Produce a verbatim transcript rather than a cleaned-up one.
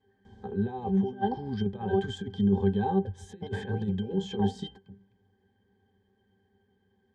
Là, pour le coup, je parle à tous ceux qui nous regardent, c'est de faire des dons sur le site